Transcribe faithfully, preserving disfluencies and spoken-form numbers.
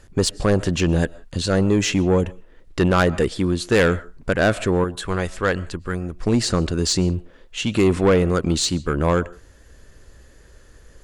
Miss Plantagenet, as I knew she would, denied that he was there, but afterwards, when I threatened to bring the police onto the scene, she gave way and let me see Bernard.